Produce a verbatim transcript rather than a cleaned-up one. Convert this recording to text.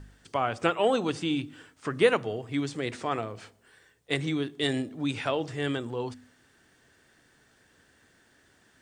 despised. Not only was he forgettable, he was made fun of, and he was, and we held him in low